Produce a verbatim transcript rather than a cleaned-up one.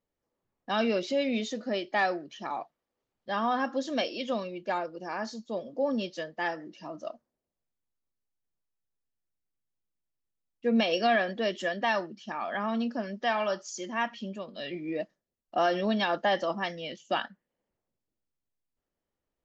然后有些鱼是可以带五条，然后它不是每一种鱼带五条，它是总共你只能带五条走，就每一个人对只能带五条，然后你可能带了其他品种的鱼，呃，如果你要带走的话你也算。